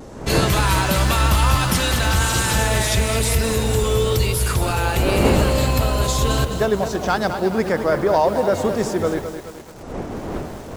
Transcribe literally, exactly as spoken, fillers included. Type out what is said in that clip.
Delimo osjećanja publike koja je bila ovdje, da su utisci bili